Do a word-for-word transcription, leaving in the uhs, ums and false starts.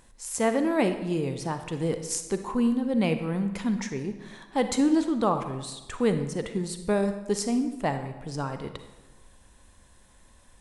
Seven or eight years after this, the queen of a neighbouring country had two little daughters, twins, at whose birth the same fairy presided.